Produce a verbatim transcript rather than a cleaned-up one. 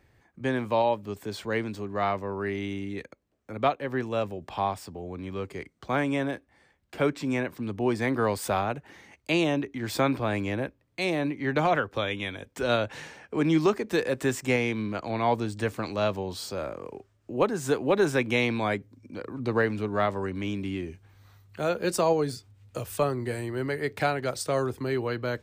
been involved with this Ravenswood rivalry at about every level possible when you look at playing in it, coaching in it from the boys and girls side, and your son playing in it, and your daughter playing in it. Uh, when you look at the, at this game on all those different levels, uh, what is it? What does a game like the Ravenswood rivalry mean to you? Uh, it's always a fun game. It, it kind of got started with me way back